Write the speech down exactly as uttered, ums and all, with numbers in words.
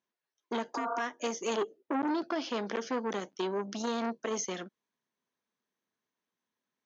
La copa es el único ejemplo figurativo bien preservado.